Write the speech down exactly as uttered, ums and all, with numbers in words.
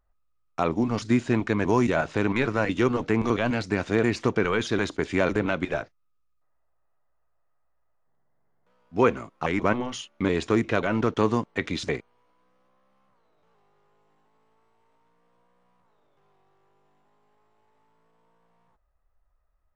Algunos dicen que me voy a hacer mierda y yo no tengo ganas de hacer esto, pero es el especial de Navidad. Bueno, ahí vamos, me estoy cagando todo, equis de.